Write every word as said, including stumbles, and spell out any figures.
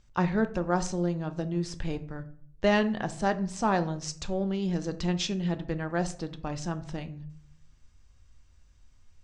I heard the rustling of the newspaper. Then a sudden silence told me his attention had been arrested by something.